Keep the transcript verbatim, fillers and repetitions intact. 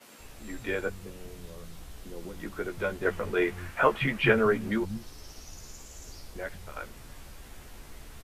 you did a thing, or you know what you could have done differently, helps you generate new next time.